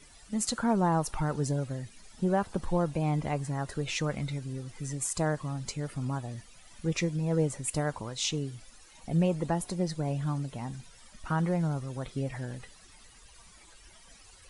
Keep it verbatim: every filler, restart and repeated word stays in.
Mister Carlyle's part was over. He left the poor band exiled to a short interview with his hysterical and tearful mother, Richard nearly as hysterical as she, and made the best of his way home again, pondering over what he had heard.